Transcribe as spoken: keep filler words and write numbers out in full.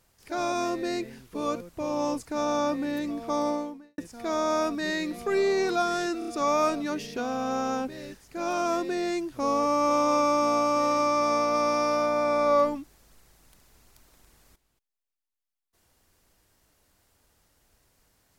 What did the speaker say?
Coming, football's coming home. It's coming, three lines on your shirt. It's coming home.